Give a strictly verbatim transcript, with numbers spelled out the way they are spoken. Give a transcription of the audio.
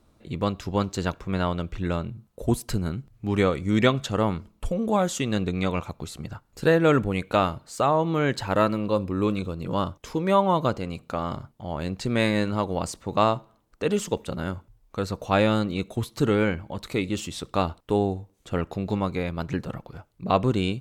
이번 두 번째 작품에 나오는 빌런 고스트는 무려 유령처럼 통과할 수 있는 능력을 갖고 있습니다. 트레일러를 보니까 싸움을 잘하는 건 물론이거니와 투명화가 되니까 어, 앤트맨하고 와스프가 때릴 수가 없잖아요. 그래서 과연 이 고스트를 어떻게 이길 수 있을까 또 저를 궁금하게 만들더라고요. 마블이